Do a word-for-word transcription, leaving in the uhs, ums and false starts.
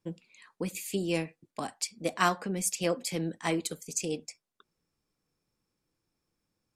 with fear, but the alchemist helped him out of the tent.